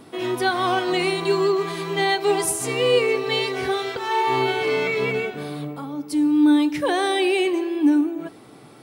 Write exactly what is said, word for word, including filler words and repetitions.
Darling, you never see me complain. I'll do my crying in the rain.